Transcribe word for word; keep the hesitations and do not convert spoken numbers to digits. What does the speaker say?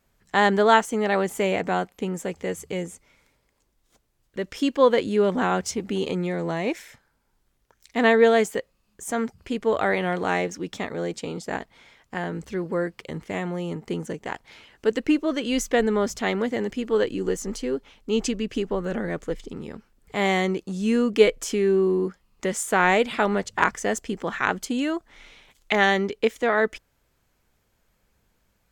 Um, the last thing that I would say about things like this is the people that you allow to be in your life. And I realize that some people are in our lives. We can't really change that um, through work and family and things like that. But the people that you spend the most time with and the people that you listen to need to be people that are uplifting you. And you get to decide how much access people have to you. And if there are people